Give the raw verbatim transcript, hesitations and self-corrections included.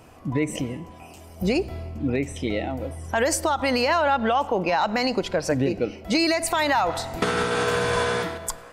Breaks लिए जी, breaks लिया बस। रिस्क तो आपने लिया और अब लॉक हो गया, अब मैं नहीं कुछ कर सकती। जी लेट्स फाइंड आउट।